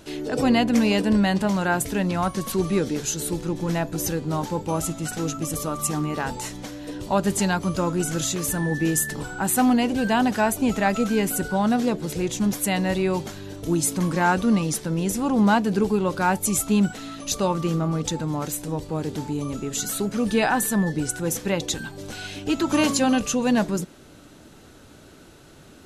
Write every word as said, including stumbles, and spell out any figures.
Tako je nedavno jedan mentalno rastrojeni otac ubio bivšu suprugu neposredno po poseti službi za socijalni rad. Otac je nakon toga izvršio samoubistvo, a samo nedelju dana kasnije tragedija se ponavlja po sličnom scenariju u istom gradu, na istom izvoru, mada drugoj lokaciji, s tim što ovde imamo i čedomorstvo pored ubijanja bivše supruge, a samoubistvo je sprečeno. I tu kreće ona čuvena poznaća